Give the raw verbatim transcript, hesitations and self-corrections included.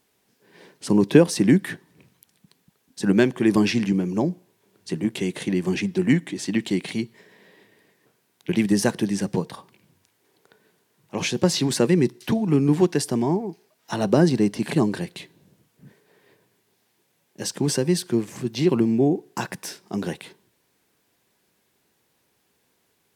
Son auteur, c'est Luc. C'est le même que l'évangile du même nom. C'est Luc qui a écrit l'évangile de Luc, et c'est Luc qui a écrit le livre des Actes des Apôtres. Alors, je ne sais pas si vous savez, mais tout le Nouveau Testament, à la base, il a été écrit en grec. Est-ce que vous savez ce que veut dire le mot « acte » en grec ?